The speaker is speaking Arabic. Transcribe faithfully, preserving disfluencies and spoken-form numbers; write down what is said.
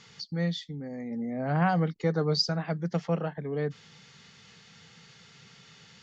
بس ماشي، ما يعني هعمل كده، بس انا حبيت افرح الولاد.